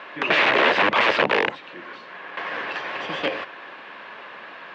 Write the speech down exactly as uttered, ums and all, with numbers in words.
It's impossible. 谢谢。